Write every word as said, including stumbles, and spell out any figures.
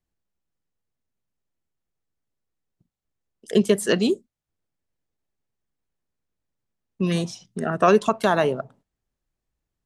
انت هتسأليه. ماشي، هتقعدي تحطي عليا بقى.